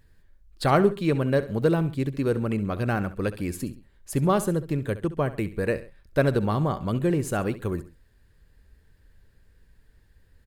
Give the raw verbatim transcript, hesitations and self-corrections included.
சாளுக்கிய மன்னர் முதலாம் கீர்த்திவர்மனின் மகனான புலகேசி சிம்மாசனத்தின் கட்டுப்பாட்டைப் பெற தனது மாமா மங்களேசாவைக் கவிழ்த்தார்.